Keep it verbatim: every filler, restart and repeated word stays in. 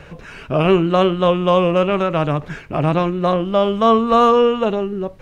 la la la la la la la la la la la la la la la